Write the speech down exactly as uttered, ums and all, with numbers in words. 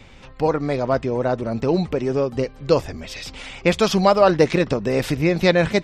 por megavatio hora durante un periodo de doce meses. Esto sumado al decreto de eficiencia energética